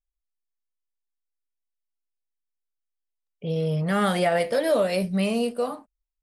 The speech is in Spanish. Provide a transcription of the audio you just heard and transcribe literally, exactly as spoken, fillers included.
Eh, no, diabetólogo es médico.